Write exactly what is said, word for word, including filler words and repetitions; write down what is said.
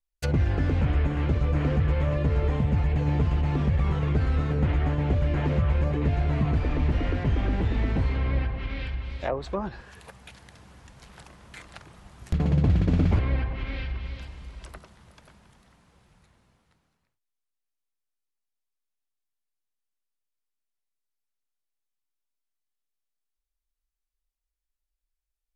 That was fun.